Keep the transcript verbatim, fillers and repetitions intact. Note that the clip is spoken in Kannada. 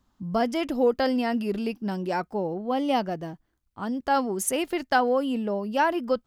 ಬಜೆಟ್ ಹೋಟಲ್‌ನ್ಯಾಗ್ ಇರ್ಲಿಕ್ ನಂಗ್ಯಾಕೊ ವಲ್ಲ್ಯಾಗದ, ಅಂತಾವು ಸೇಫಿರ್ತಾವೊ ಇಲ್ಲೊ ಯಾರಿಗ್ಗೊತ್.